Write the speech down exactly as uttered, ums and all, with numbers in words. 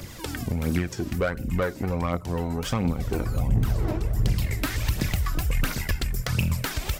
I'm gonna get to back back in the locker room or something like that.